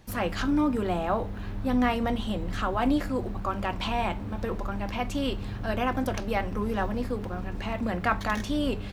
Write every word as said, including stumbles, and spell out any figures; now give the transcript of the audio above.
ใส่ข้างนอกอยู่แล้วยังไงมันเห็นค่ะว่านี่คืออุปกรณ์การแพทย์มันเป็นอุปกรณ์การแพทย์ที่เออได้รับการจดทะเบียนรู้อยู่แล้วว่านี่คืออุปกรณ์การแพทย์เหมือนกับการที่